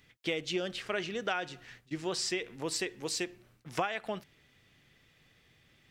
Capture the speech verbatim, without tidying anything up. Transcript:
que é de antifragilidade, de você, você, você vai acontecer